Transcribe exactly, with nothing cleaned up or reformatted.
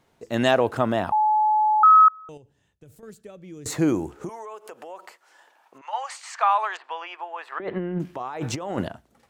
and that'll come out. The first W is who? Who wrote the book? Most scholars believe it was written by Jonah.